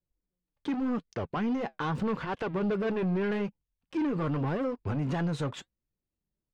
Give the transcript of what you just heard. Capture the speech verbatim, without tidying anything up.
के म तपाईले आफ्नो खाता बन्द गर्ने निर्णय किन गर्नुभयो भनी जान्न सक्छु?